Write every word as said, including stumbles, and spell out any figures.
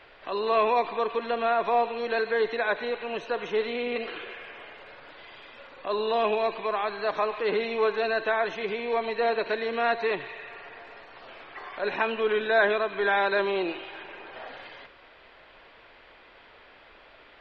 الله أكبر كلما أفاضوا إلى البيت العتيق مستبشرين. الله أكبر عدد خلقه وزنة عرشه ومداد كلماته. الحمد لله رب العالمين.